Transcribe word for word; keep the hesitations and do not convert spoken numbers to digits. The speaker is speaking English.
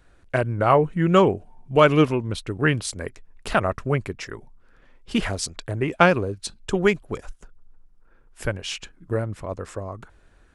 And now you know why little Mister Greensnake cannot wink at you. He hasn't any eyelids to wink with," finished Grandfather Frog.